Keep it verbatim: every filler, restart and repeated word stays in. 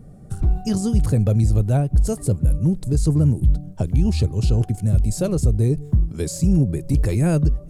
ירזו איתכם במזוודה קצת סבלנות וסובלנות. הגיעו שלוש שעות לפני הטיסה לשדה ושימו בתיק היד